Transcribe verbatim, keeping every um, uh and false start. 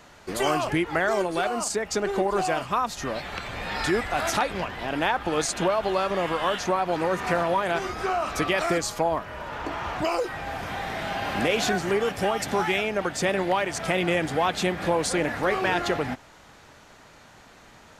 The Orange beat Maryland eleven six in the quarters at Hofstra. Duke, a tight one at Annapolis, twelve eleven over arch rival North Carolina to get this far. Nation's leader, points per game, number ten in white is Kenny Nims. Watch him closely in a great matchup with